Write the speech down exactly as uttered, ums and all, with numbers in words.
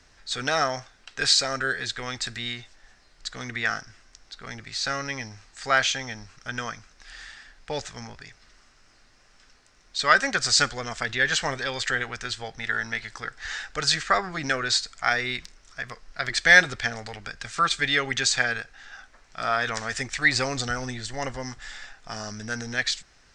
So now this sounder is going to be it's going to be on. It's going to be sounding and flashing and annoying. Both of them will be. So I think that's a simple enough idea. I just wanted to illustrate it with this voltmeter and make it clear. But as you've probably noticed, I, I've, I've expanded the panel a little bit. The first video we just had, uh, I don't know, I think three zones and I only used one of them. Um, and then the next